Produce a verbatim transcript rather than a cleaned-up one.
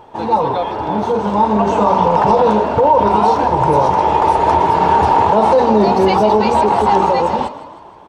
Myślę, że mamy już tam prawie połowę zawodników. Następnych zawodników, którzy zawodników.